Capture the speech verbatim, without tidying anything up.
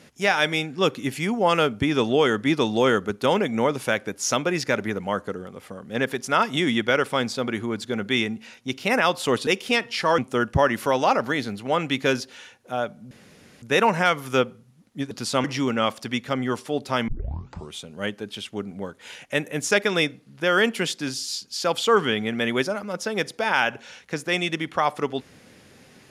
Yeah, I mean, look, if you want to be the lawyer, be the lawyer, but don't ignore the fact that somebody's got to be the marketer in the firm. And if it's not you, you better find somebody who it's going to be. And you can't outsource it. They can't charge third party for a lot of reasons. One, because uh, they don't have the to summon you enough to become your full-time person, right? That just wouldn't work. And and secondly, their interest is self-serving in many ways. And I'm not saying it's bad, because they need to be profitable